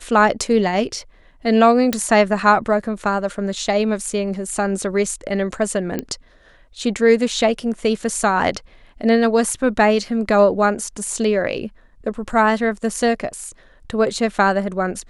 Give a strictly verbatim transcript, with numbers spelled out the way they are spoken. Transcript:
flight too late, and longing to save the heartbroken father from the shame of seeing his son's arrest and imprisonment, she drew the shaking thief aside and in a whisper bade him go at once to Sleary, the proprietor of the circus, to which her father had once